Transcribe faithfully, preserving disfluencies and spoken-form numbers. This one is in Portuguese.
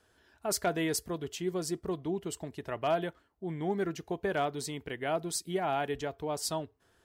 as cadeias produtivas e produtos com que trabalha, o número de cooperados e empregados e a área de atuação.